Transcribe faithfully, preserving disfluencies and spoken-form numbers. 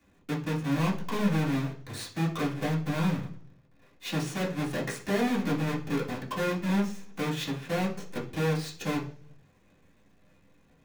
It is not convenient to speak of that now, she said with extreme dignity and coldness, though she felt the tears choke